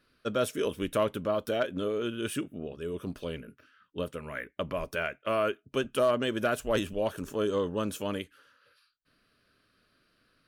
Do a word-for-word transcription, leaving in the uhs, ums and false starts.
the best fields. We talked about that in the, the Super Bowl. They were complaining left and right about that. Uh, but uh, maybe that's why he's walking or runs funny.